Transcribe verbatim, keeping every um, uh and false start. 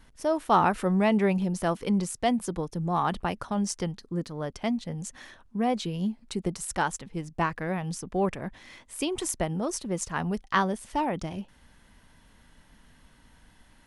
So far from rendering himself indispensable to Maud by constant little attentions, Reggie, to the disgust of his backer and supporter, seemed to spend most of his time with Alice Faraday.